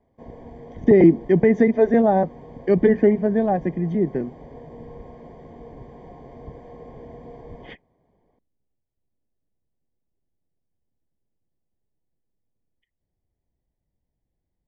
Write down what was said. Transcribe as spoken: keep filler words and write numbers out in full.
Sei, eu pensei em fazer lá. Eu pensei em fazer lá, você acredita?